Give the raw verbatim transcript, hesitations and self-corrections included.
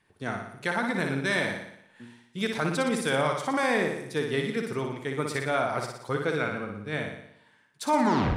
그냥 이렇게 하게 되는데 이게 단점이 있어요. 처음에 이제 얘기를 들어보니까 이건 제가 아직 거기까지는 안 해봤는데 처음